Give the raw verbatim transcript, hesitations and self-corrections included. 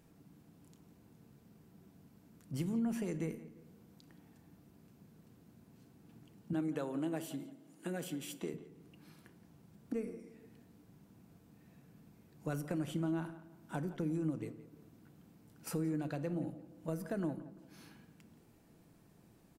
自分のせいで涙を流し流ししてでわずかの暇があるというので、そういう中でもわずかの